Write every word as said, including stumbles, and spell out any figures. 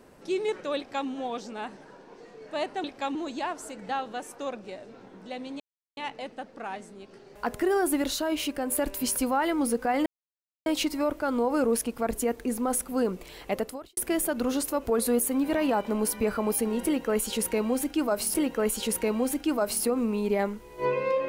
Какими только можно. Поэтому я всегда в восторге. Для меня этот праздник. Открыла завершающий концерт фестиваля музыкальная четверка «Новый русский квартет» из Москвы. Это творческое содружество пользуется невероятным успехом у ценителей классической музыки во всей классической музыки во всем мире.